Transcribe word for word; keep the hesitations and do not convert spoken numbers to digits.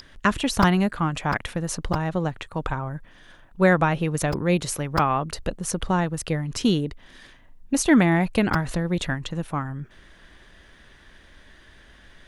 After signing a contract for the supply of electrical power, whereby he was outrageously robbed, but the supply was guaranteed, Mister Merrick and Arthur returned to the farm.